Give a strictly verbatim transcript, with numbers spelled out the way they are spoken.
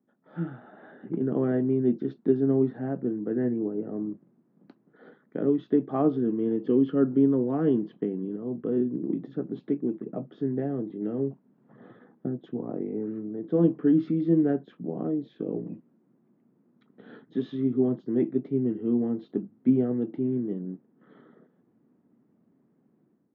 You know what I mean? It just doesn't always happen. But anyway, um, gotta always stay positive, man. It's always hard being a Lions fan, you know. But we just have to stick with the ups and downs, you know. That's why, and it's only preseason. That's why. So just to see who wants to make the team and who wants to be on the team, and